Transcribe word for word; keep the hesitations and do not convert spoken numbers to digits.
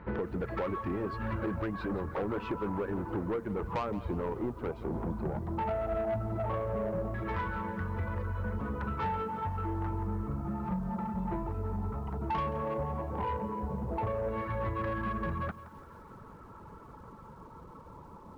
important that quality is. It brings, you know, ownership and to work in the farms, you know, interest into it.